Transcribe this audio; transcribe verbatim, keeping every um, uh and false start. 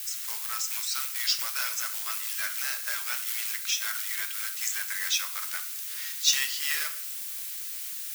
Spok Rasmussen uyushmada a'zo bo'lgan illarni afg'on immunlik kuchlarini uyratuvni tezlatirishga chaqirdi. Chexiya